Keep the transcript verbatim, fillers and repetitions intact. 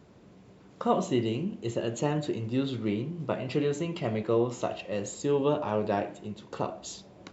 cloud seeding is an attempt to induce rain by introducing chemicals such as silver iodide into clouds